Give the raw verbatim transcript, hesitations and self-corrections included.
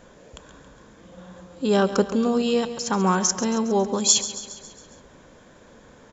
ягодное, Самарская область.